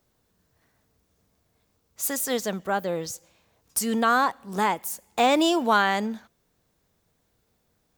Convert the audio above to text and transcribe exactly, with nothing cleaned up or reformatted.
Sisters and brothers, do not let anyone